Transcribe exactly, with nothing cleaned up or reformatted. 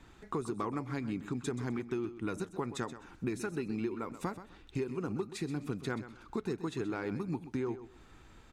Coi dự báo năm hai nghìn không trăm hai mươi tư là rất quan trọng để xác định liệu lạm phát hiện vẫn ở mức trên năm phần trăm có thể quay trở lại mức mục tiêu.